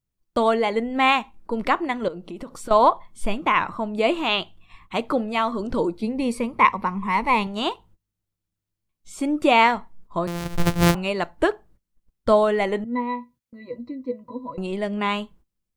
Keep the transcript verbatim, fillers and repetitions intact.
Tôi là Linh Ma, cung cấp năng lượng kỹ thuật số, sáng tạo không giới hạn. Hãy cùng nhau hưởng thụ chuyến đi sáng tạo văn hóa vàng nhé. Xin chào, hội nghị ngay lập tức. Tôi là Linh Ma, người dẫn chương trình của hội nghị lần này.